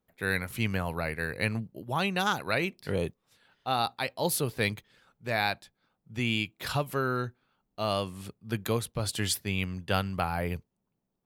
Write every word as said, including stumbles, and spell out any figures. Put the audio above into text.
and a female writer, and why not, right? Right. Uh, I also think that the cover of the Ghostbusters theme done by